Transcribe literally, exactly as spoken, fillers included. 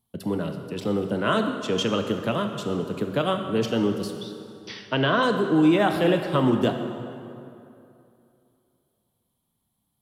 התמונה הזאת. יש לנו את הנהג שיושב על הכרכרה, יש לנו את הכרכרה ויש לנו את הסוס. הנהג הוא יהיה החלק המודע.